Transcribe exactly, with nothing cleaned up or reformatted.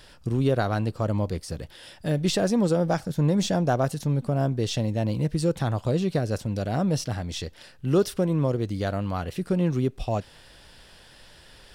روی روند کار ما بگذاره. بیشتر از این مزاحم وقتتون نمیشم، دعوتتون میکنم به شنیدن این اپیزود. تنها خواهشی که ازتون دارم مثل همیشه لطف کنین ما رو به دیگران معرفی کنین. روی پاد